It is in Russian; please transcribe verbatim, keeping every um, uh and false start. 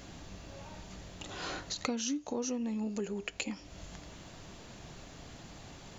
скажи кожаные ублюдки